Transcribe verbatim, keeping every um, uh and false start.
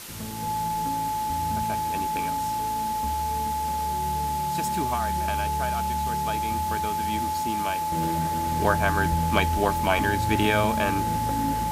affect anything else. It's just too hard, man. I tried object source lighting for those of you who've seen my Warhammer, my Dwarf Miners video, and